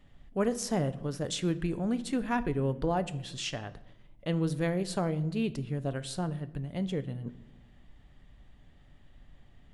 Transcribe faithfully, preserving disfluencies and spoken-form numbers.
What it said was that she would be only too happy to oblige Missus Shadd, and was very sorry indeed to hear that her son had been injured in it.